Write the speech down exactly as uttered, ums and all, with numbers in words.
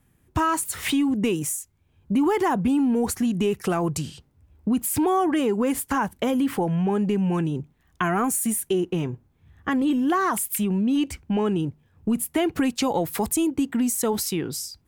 past few days, the weather been mostly dey cloudy, with small rain wey start early for Monday morning around six a m and e last till mid-morning with temperature of fourteen degrees Celsius.